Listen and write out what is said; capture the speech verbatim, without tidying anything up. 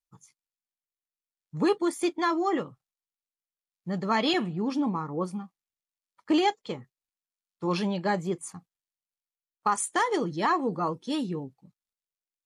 Выпустить на волю? На дворе вьюжно-морозно. В клетке? Тоже не годится. Поставил я в уголке елку.